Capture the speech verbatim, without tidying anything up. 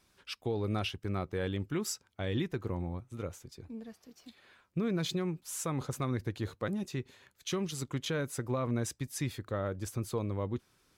школы «Наши пенаты» и «Олимплюс», Аэлита Громова. Здравствуйте. Здравствуйте. Ну и начнем с самых основных таких понятий. В чем же заключается главная специфика дистанционного обучения?